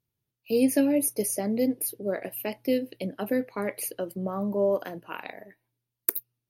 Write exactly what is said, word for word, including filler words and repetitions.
Khazar's descendants were effective in other parts of Mongol Empire.